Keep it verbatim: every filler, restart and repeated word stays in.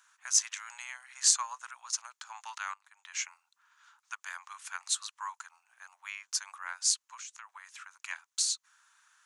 As he drew near, he saw that it was in a tumble-down condition. The bamboo fence was broken, and weeds and grass pushed their way through the gaps.